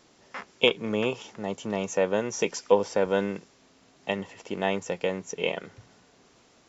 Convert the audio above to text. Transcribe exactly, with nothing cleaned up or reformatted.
eight May nineteen ninety seven six O seven and fifty nine seconds A M